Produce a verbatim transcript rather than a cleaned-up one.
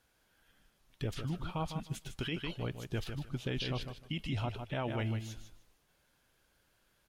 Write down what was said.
Der Flughafen ist Drehkreuz der Fluggesellschaft Etihad Airways.